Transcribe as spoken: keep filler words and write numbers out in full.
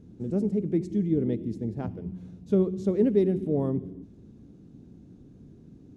And it doesn't take a big studio to make these things happen. So, so Innovate Inform